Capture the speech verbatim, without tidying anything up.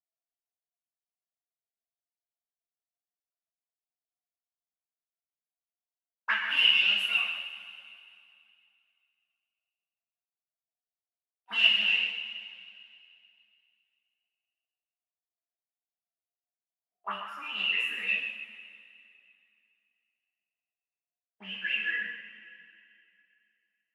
あ、そうなんですね。うんうんうん。